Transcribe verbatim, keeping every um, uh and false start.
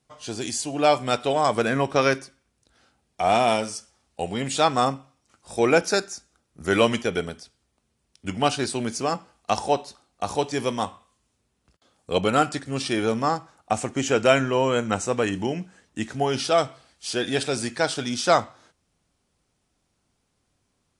שזה איסור לאו מהתורה, אבל אין לו כרת. אז אומרים שמה, חולצת ולא מתייבמת. דוגמה של איסור מצווה, אחות, אחות יבמה. רבנן תקנו שיבמה, אף על פי שעדיין לא נעשה בה ייבום, היא כמו אישה שיש לה זיקה של אישה.